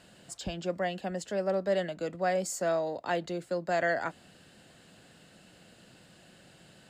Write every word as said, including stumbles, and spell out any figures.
change your brain chemistry a little bit in a good way. So I do feel better after